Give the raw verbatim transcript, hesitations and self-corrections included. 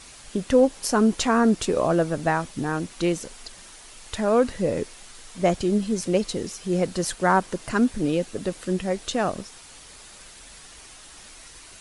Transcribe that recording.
He talked some time to Olive about Mount Desert, told her that in his letters he had described the company at the different hotels.